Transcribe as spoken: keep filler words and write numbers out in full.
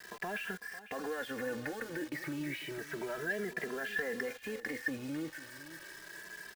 Паша, поглаживая бороду и смеющимися глазами, приглашая гостей присоединиться.